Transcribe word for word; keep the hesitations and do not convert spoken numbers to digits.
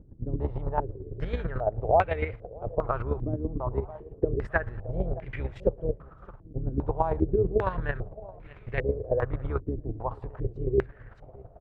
dans des gymnases dignes, on a le droit d'aller apprendre à jouer au ballon dans des, dans des stades dignes, et puis surtout, on a le droit et le devoir même d'aller à la bibliothèque pour pouvoir se cultiver,